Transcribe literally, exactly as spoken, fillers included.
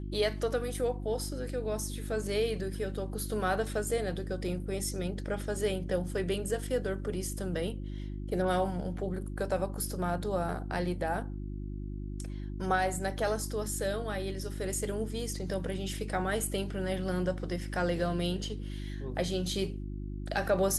E é totalmente o oposto do que eu gosto de fazer e do que eu tô acostumada a fazer, né? Do que eu tenho conhecimento pra fazer. Então foi bem desafiador por isso também, que não é um, um público que eu tava acostumado a, a lidar. Mas naquela situação, aí eles ofereceram um visto. Então, pra gente ficar mais tempo na Irlanda, poder ficar legalmente, a gente acabou